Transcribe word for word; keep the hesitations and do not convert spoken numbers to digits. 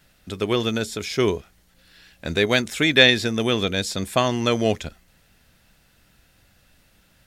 to the wilderness of Shur. And they went three days in the wilderness, and found no water.